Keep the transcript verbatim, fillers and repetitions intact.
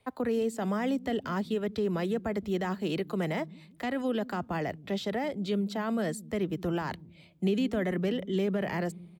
பற்றாக்குறையை சமாளித்தல் ஆகியவற்றை மையப்படுத்தியதாக இருக்கும் என கருவூல காப்பாளர் ட்ரெஷரர் ஜிம் சாமர்ஸ் தெரிவித்துள்ளார். நிதி தொடர்பில் லேபர் அரசு